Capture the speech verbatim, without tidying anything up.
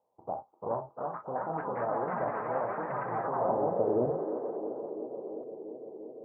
Pak, ya, oh, silakan dicobain dan saya yakin masing-masing mau cobain.